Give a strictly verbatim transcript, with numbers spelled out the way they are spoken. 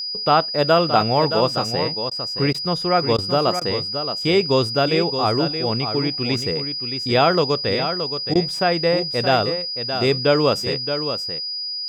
তাত এডাল ডাঙৰ গছ আছে, কৃষ্ণচূড়া গছডাল আছে, সেই গছডালেও আৰু শুৱনি কৰি তুলিছে। ইয়াৰ লগতে পূব চাইডে এডাল দেৱদাৰু আছে।